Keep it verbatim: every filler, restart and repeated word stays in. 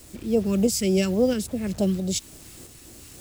iyagoo dhisaya wadada isku xirta Muqdisho